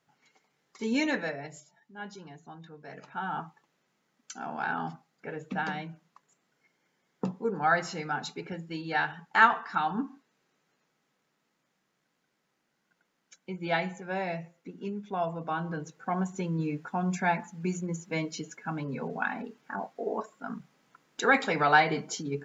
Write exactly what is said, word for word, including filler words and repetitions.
The universe nudging us onto a better path. Oh, wow. Got to say. Wouldn't worry too much because the uh, outcome is the Ace of Earth, the inflow of abundance, promising you contracts, business ventures coming your way. How awesome. Directly related to your